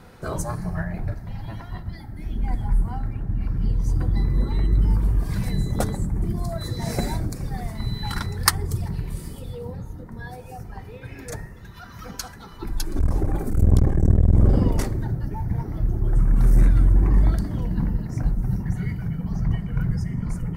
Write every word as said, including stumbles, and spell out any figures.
That was awesome, alright.